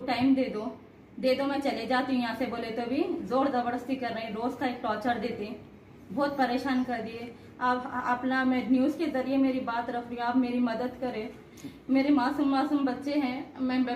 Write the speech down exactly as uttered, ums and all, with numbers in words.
Time दे दो दे दो मैं चले जाती हूँ यहाँ से बोले तो भी जोर जबरदस्ती कर रहे हैं, रोज का एक टॉर्चर देते, बहुत परेशान कर दिए। आप अपना मैं न्यूज़ के जरिए मेरी बात रख रही हूँ, आप मेरी मदद करें। मेरे मासूम मासूम बच्चे हैं, मैं